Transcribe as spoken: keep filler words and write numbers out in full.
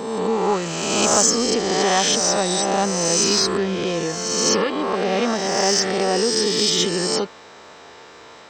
По сути, потерявших свою страну, Российскую империю. Сегодня поговорим о февральской революции тысяча девятьсот